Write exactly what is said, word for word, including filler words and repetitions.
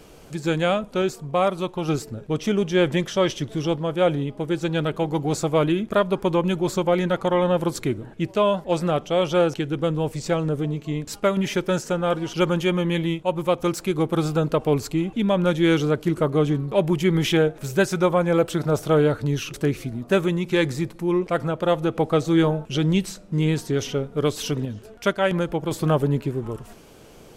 widzenia to jest bardzo korzystne, bo ci ludzie w większości, którzy odmawiali powiedzenia, na kogo głosowali, prawdopodobnie głosowali na Karola Nawrockiego. I to oznacza, że kiedy będą oficjalne wyniki, spełni się ten scenariusz, że będziemy mieli obywatelskiego prezydenta Polski i mam nadzieję, że za kilka godzin obudzimy się w zdecydowanie lepszych nastrojach niż w tej chwili. Te wyniki exit poll tak naprawdę pokazują, że nic nie jest jeszcze rozstrzygnięte. Czekajmy po prostu na wyniki wyborów.